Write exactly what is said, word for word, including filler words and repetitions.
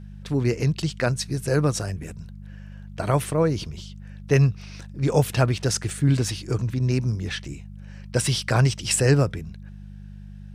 wo wir endlich ganz wir selber sein werden. Darauf freue ich mich. Denn wie oft habe ich das Gefühl, dass ich irgendwie neben mir stehe, dass ich gar nicht ich selber bin.